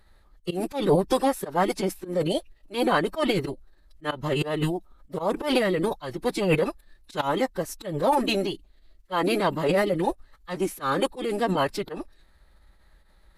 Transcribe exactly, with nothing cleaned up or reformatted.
ఇంత లోతుగా సవాలు చేస్తుందని నేను అనుకోలేదు. నా భయాలు, దౌర్బల్యాలను అదుపు చేయడం చాలా కష్టంగా ఉండింది. కానీ నా భయాలను అది సానుకూలంగా మార్చటం